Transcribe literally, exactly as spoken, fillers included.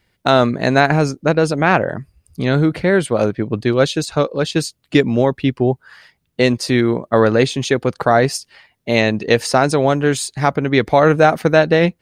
Um, and that has that doesn't matter. You know, who cares what other people do? Let's just ho- let's just get more people into a relationship with Christ. And if signs and wonders happen to be a part of that for that day,